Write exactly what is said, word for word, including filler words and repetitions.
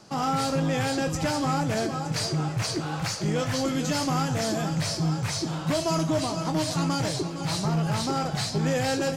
نهار ليلة كماله يضوي بجماله قمر قمر حمود قمر قمر قمر ليلة